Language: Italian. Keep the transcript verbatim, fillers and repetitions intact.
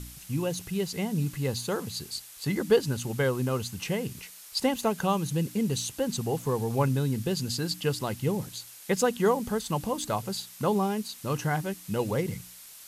U S P S and U P S services, so your business will barely notice the change. Stamps dot com has been indispensable for over one million businesses just like yours. It's like your own personal post office. No lines, no traffic, no waiting.